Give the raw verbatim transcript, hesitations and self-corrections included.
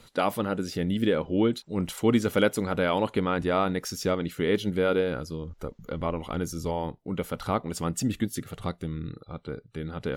Davon hat er sich ja nie wieder erholt. Und vor dieser Verletzung hat er ja auch noch gemeint, ja, nächstes Jahr, wenn ich Free Agent werde, also da, er war da noch eine Saison unter Vertrag und es war ein ziemlich günstiger Vertrag, den hatte, den hatte er